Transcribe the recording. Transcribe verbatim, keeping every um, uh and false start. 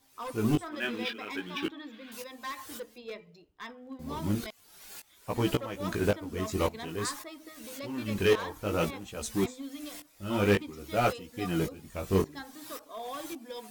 outputs on the device by and function has been given back to the P F D. I'm moving on with Apoi tocmai când credeam că băieții l-au înțeles, unul dintre ei a optat adânc și a spus, în regulă, dați-i câinele predicatorului.